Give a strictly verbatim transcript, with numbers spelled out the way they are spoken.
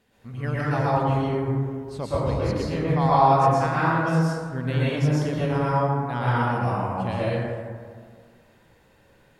I'm here to help you, so please give me a call. It's anonymous. Your name is given out, not known, okay?